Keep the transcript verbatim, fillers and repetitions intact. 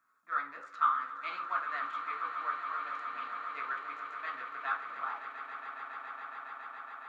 During this time, any one of them should be reported to the misdemeanor. They were to be suspended without delay.